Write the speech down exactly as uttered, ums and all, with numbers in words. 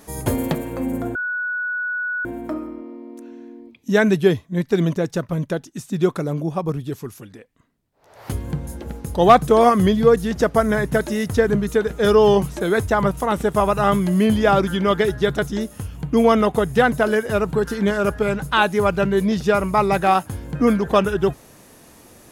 yande joy no terminta capan tati studio kalangu habaruje fulfulde ko watto milioji capan tati cede mbitede euro se weccama français fa wada milliards noga e jetati dum wonno ko dental Europe ko ci Union européenne aadi wadande Niger mballaga dum du kondo e do